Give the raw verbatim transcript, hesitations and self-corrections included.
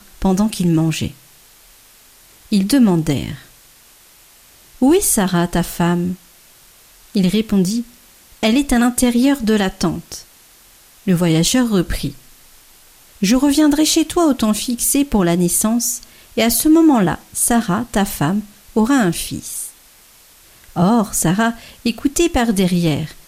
pendant qu'ils mangeaient. Ils demandèrent « Où est Sarah, ta femme ?» Il répondit « Elle est à l'intérieur de la tente. » Le voyageur reprit « Je reviendrai chez toi au temps fixé pour la naissance, et à ce moment-là, Sarah, ta femme, aura un fils. » Or, Sarah écoutait par derrière,